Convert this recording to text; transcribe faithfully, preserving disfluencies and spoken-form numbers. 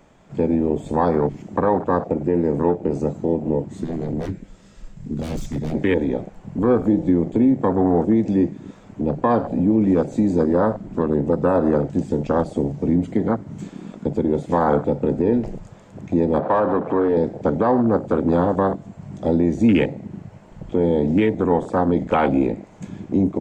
ker jo osvajajo prav ta predel Evrope zahodno od Severnega imperija. V videu tri pa bomo videli napad Julija Cizarja, torej vladarja v tistem času rimskega, kateri osvajajo ta predel, ki je napadel, to je ta glavna trdnjava Alezije, to je jedro same Galije. In